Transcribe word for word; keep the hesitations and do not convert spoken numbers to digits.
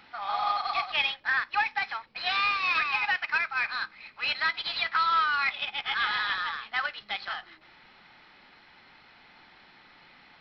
Oh, just kidding. Uh, you're special. Yeah. Forget about the car part. Uh, we'd love to give you a car. uh, that would be special.